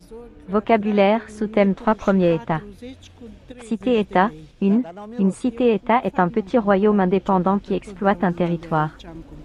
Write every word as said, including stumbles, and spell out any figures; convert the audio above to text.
Vocabulaire sous-thème trois premiers États. Cité-État. un. Une cité-État est un petit royaume indépendant qui exploite un territoire.